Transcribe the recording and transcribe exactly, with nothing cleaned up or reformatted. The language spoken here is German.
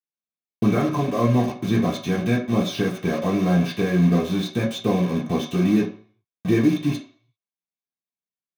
Und dann kommt auch noch Sebastian Detmers, Chef der Online-Stellenbörse Stepstone, und postuliert, der wichtigste